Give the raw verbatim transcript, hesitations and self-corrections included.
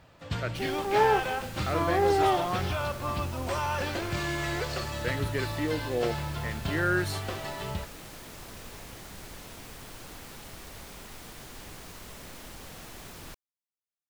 Touch it. How the Bengals respond? Bengals get a field goal, and here's